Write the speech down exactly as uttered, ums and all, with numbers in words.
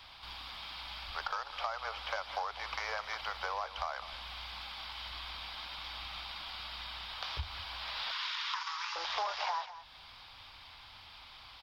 The current time is ten forty p m Eastern Daylight Time. Forecast.